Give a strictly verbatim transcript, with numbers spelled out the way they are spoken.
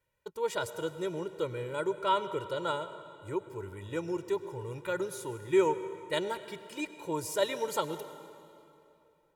पुरातत्वशास्त्रज्ञ म्हूण तमिळनाडू काम करतना ह्यो पुर्विल्ल्यो मुर्त्यो खणून काडून सोदल्यो तेन्ना कितली खोस जाली म्हूण सांगूं तुका.